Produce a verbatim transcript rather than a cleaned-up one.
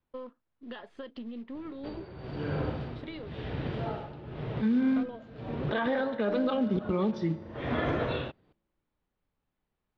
nggak sedingin dulu. Serius. Hmm. Kalau terakhir aku datang kalau dingin banget sih.